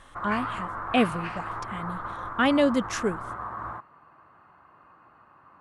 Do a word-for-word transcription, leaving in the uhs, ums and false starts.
I have every right, Annie. I know the truth.